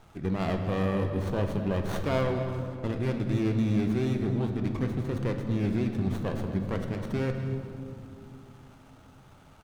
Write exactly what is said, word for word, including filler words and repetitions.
They might have uh, the slice of life scale, and at the end of the year, New Year's Eve, it was going to be Christmas, let's go to New Year's Eve and we'll start something fresh next year.